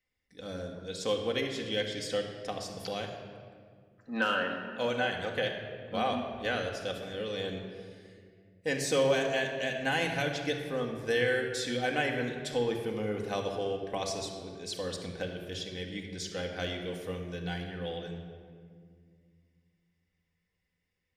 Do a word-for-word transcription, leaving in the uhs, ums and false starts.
Uh, so at what age did you actually start tossing the fly? Nine. Oh, at nine. Okay. Wow. Mm-hmm. Yeah, that's definitely early. And and so at, at, at nine, how did you get from there to? I'm not even totally familiar with how the whole process, as far as competitive fishing. Maybe you can describe how you go from the nine-year-old and.